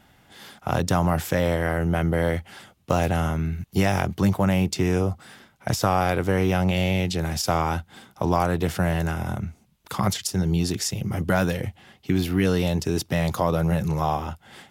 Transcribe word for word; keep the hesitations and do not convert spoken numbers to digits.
uh, Delmar Fair, I remember. But um, yeah, Blink one eighty-two, I saw at a very young age, and I saw a lot of different um, concerts in the music scene. My brother, he was really into this band called Unwritten Law,